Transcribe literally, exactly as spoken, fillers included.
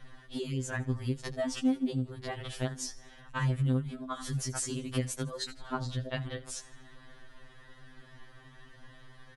He is, I believe, the best man in England at a defense. I have known him often succeed against the most positive evidence.